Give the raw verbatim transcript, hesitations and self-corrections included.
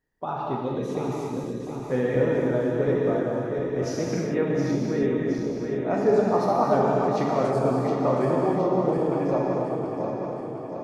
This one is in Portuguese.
Parte, adolescência, é, aí por aí vai. Aí sempre via muito erros. Às vezes eu passava raiva, criticava as coisas que talvez não mudou muito.